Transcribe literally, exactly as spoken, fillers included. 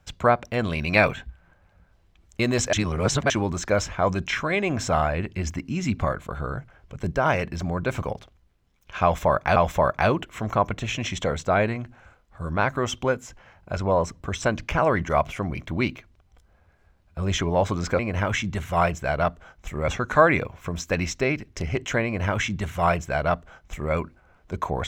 prep and leaning out. In this she will discuss how the training side is the easy part for her, but the diet is more difficult. How far out, how far out from competition she starts dieting, her macro splits, as well as percent calorie drops from week to week. Alicia will also discuss and how she divides that up throughout her cardio, from steady state to HIIT training, and how she divides that up throughout the course